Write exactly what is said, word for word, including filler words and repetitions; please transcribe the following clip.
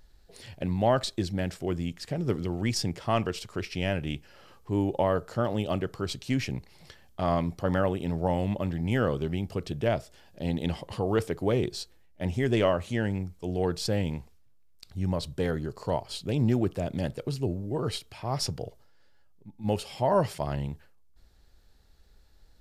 And Marx is meant for the kind of the, the recent converts to Christianity who are currently under persecution, um, primarily in Rome under Nero. They're being put to death in, in horrific ways. And here they are hearing the Lord saying, you must bear your cross. They knew what that meant. That was the worst possible, most horrifying